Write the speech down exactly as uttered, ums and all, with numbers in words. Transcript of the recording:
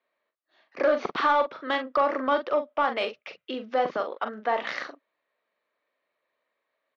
Roedd pawb mewn gormod o banig i feddwl am ferch.